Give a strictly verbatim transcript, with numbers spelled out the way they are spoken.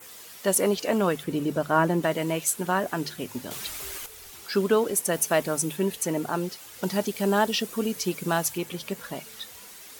dass er nicht erneut für die Liberalen bei der nächsten Wahl antreten wird. Trudeau ist seit zweitausendfünfzehn im Amt und hat die kanadische Politik maßgeblich geprägt.